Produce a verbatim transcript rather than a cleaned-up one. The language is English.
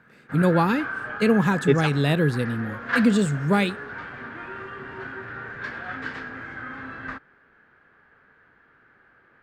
You know why? They don't have to It's write letters anymore. They could just write